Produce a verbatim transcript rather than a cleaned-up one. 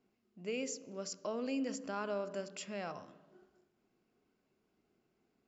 This was only the start of the trail.